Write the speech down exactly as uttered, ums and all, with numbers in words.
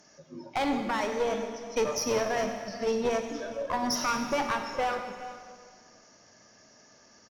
Elle bâillait, s'étirait, riait, consentait à faire